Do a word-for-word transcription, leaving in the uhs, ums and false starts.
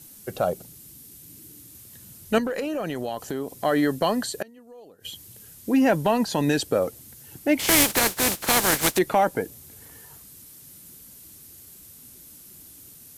type. Number eight on your walkthrough are your bunks and your rollers. We have bunks on this boat. Make sure you've got good coverage with your carpet.